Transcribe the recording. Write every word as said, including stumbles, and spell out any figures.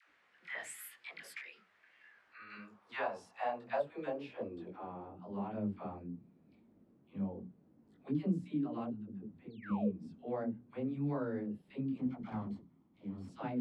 this industry. Mm, yes, and as we mentioned, uh, a lot of, um, you know, we can see a lot of the big names, or when you are thinking about, you know, sci